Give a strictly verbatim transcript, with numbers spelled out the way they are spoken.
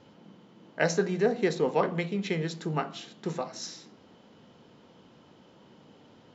As the leader, he has to avoid making changes too much, too fast.